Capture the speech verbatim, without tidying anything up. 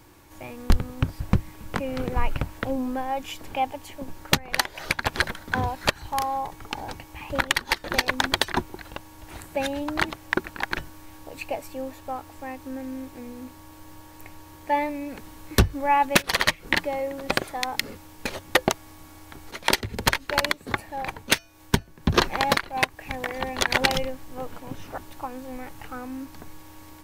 things who like all merge together to create like a car, like a paper thin thing, which gets the Allspark fragment, and then Ravage goes to goes to aircraft carrier, and a load of Vulcan Constructicons and that come.